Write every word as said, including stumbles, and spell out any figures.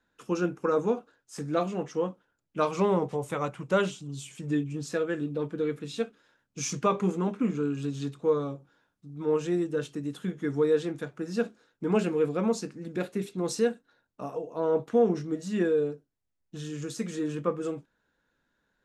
trop jeune pour l'avoir, c'est de l'argent, tu vois. L'argent, on peut en faire à tout âge, il suffit de- d'une cervelle et d'un peu de réfléchir. Je suis pas pauvre non plus, je- j'ai j'ai de quoi manger, d'acheter des trucs, voyager, me faire plaisir. Mais moi, j'aimerais vraiment cette liberté financière à, à un point où je me dis, euh, je, je sais que j'ai j'ai pas besoin de